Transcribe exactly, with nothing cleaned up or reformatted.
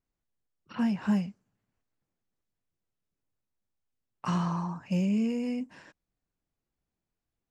はいはい。ああ、へえ。